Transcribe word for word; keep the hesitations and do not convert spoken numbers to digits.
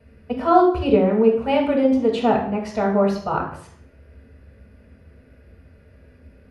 I called Peter and we clambered into the truck next to our horse box.